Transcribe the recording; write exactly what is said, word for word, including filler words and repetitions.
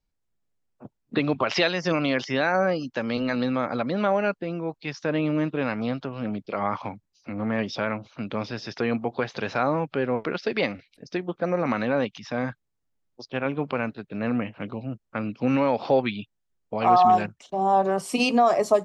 Tengo parciales en la universidad y también al misma, a la misma hora tengo que estar en un entrenamiento en mi trabajo. No me avisaron, entonces estoy un poco estresado, pero, pero estoy bien. Estoy buscando la manera de quizá buscar algo para entretenerme, algún, algún nuevo hobby o algo Ay, similar. claro, sí, no, eso